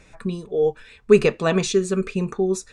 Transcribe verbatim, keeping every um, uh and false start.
acne, or we get blemishes and pimples.